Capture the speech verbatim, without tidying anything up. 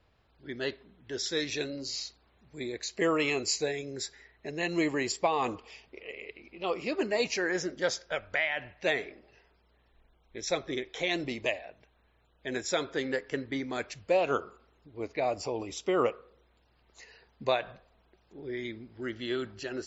We make decisions, we experience things, and then we respond. You know, human nature isn't just a bad thing. It's something that can be bad, and it's something that can be much better with God's Holy Spirit. But we reviewed Genesis